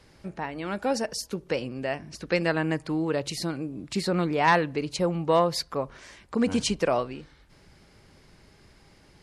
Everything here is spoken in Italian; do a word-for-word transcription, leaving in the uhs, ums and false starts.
Campagna, una cosa stupenda, stupenda la natura, ci, son, ci sono gli alberi, c'è un bosco. Come eh. ti ci trovi?